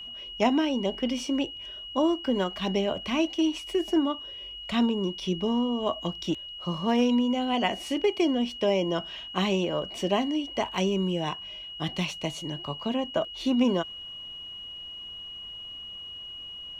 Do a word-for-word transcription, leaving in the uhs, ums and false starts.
病の苦しみ、多くの壁を体験しつつも、神に希望を置き、微笑みながらすべての人への愛を貫いた歩みは、私たちの心と日々の